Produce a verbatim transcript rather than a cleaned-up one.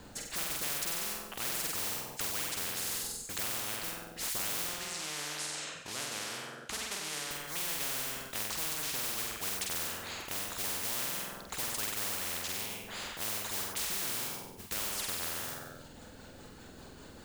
Icicle, the waitress, God, silent on his ears, leather, putting them here, me a gun, and close the show with Winter. Encore one, Cornflake Girl and Angie. Encore two, Bells for Her.